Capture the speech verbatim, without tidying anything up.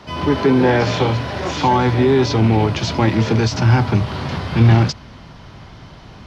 We've been there for five years or more just waiting for this to happen, and now it's